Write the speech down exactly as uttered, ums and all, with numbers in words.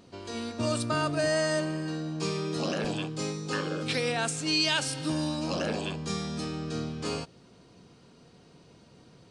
Y vos, Mabel, ¿qué hacías tú?